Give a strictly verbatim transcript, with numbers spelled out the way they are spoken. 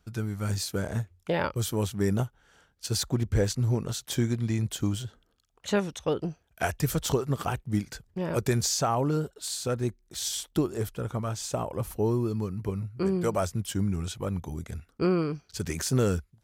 Så da vi var i Sverige ja. hos vores venner, så skulle de passe en hund, og så tykkede den lige en tusse. Så fortrød den. Ja, det fortrød den ret vildt. Ja. Og den savlede, så det stod efter, der kom bare savl og frode ud af munden på den. Men mm. det var bare sådan tyve minutter, så var den god igen. Mm. Så det er ikke sådan noget